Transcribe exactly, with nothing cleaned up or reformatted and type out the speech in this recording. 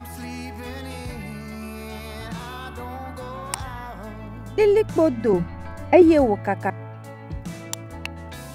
Lilik bodo aye wo kaka